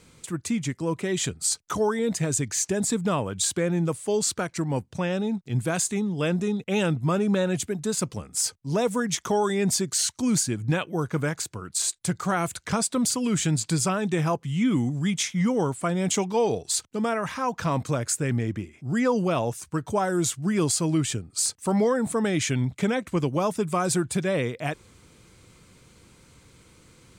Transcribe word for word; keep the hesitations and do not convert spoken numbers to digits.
strategic locations. Corient has extensive knowledge spanning the full spectrum of planning, investing, lending, and money management disciplines. Leverage Corient's exclusive network of experts to craft custom solutions designed to help you reach your financial goals, no matter how complex they may be. Real wealth requires real solutions. For more information, connect with a wealth advisor today at